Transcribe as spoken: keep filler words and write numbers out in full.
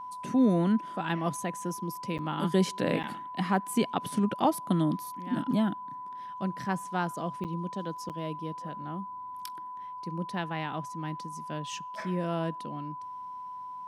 tun. Vor allem auch Sexismus-Thema. Richtig. Ja. Er hat sie absolut ausgenutzt. Ja. ja. Und krass war es auch, wie die Mutter dazu reagiert hat, ne? Die Mutter war ja auch, sie meinte, sie war schockiert und